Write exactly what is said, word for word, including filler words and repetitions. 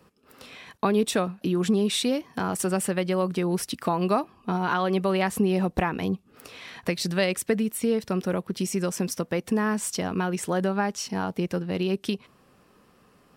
O niečo južnejšie sa zase vedelo, kde ústi Kongo, ale nebol jasný jeho prameň. Takže dve expedície v tomto roku tisícosemstopätnásť mali sledovať tieto dve rieky.